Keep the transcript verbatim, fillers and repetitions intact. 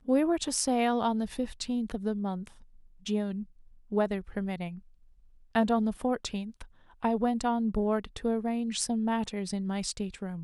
We were to sail on the fifteenth of the month, June, weather permitting, and on the fourteenth I went on board to arrange some matters in my stateroom.